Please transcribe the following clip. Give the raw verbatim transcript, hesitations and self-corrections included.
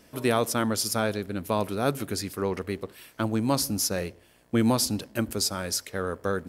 The Alzheimer's Society have been involved with advocacy for older people, and we mustn't say, we mustn't emphasise carer burden.